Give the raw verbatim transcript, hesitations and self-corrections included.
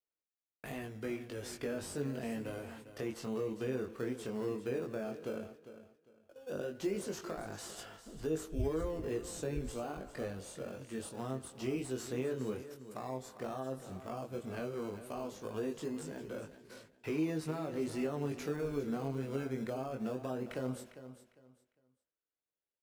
and be discussing and uh, teaching a little bit or preaching a little bit about uh, uh, Jesus Christ. This world, it seems like, has uh, just lumps Jesus in with false gods and prophets and other false religions, and uh, he is not. He's the only true and the only living God. Nobody comes